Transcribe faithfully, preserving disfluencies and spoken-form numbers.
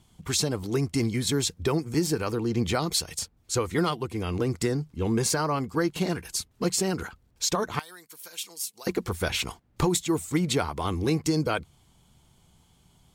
percent of LinkedIn users don't visit other leading job sites. So if you're not looking on LinkedIn, you'll miss out on great candidates like Sandra. Start hiring professionals like a professional. Post your free job on linkedin dot com.